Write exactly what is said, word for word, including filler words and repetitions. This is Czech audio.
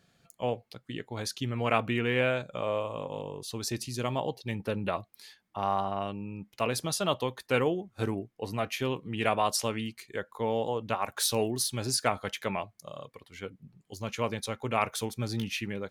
o takový jako hezký memorabilie uh, související s hrama od Nintendo. A ptali jsme se na to, kterou hru označil Míra Václavík jako Dark Souls mezi skákačkama, uh, protože označovat něco jako Dark Souls mezi ničím je tak